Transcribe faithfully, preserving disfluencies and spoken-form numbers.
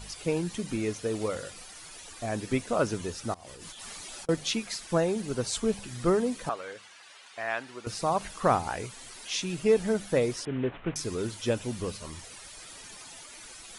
came to be as they were, and because of this knowledge, her cheeks flamed with a swift burning color, and with a soft cry she hid her face amid Priscilla's gentle bosom.